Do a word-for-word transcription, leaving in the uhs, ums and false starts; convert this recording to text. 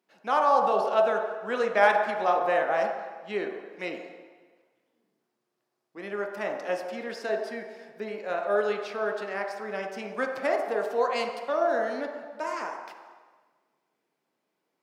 Not all those other really bad people out there, right? You, me. We need to repent. As Peter said to the uh, early church in Acts three nineteen, repent therefore and turn back.